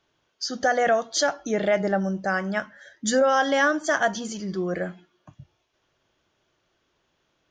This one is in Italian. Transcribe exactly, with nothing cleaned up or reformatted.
Su tale roccia, il re della montagna giurò alleanza ad Isildur.